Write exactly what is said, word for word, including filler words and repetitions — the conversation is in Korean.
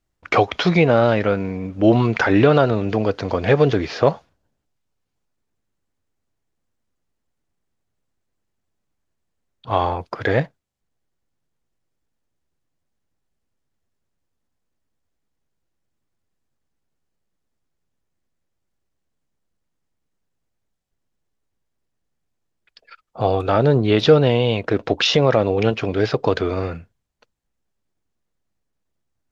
격투기나 이런 몸 단련하는 운동 같은 건 해본 적 있어? 아, 그래? 어, 나는 예전에 그 복싱을 한 오 년 정도 했었거든.